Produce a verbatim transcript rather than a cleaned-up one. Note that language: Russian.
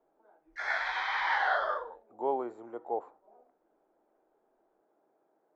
голый земляков